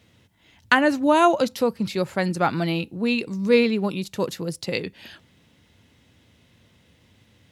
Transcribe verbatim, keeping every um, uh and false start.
And as well as talking to your friends about money, we really want you to talk to us too.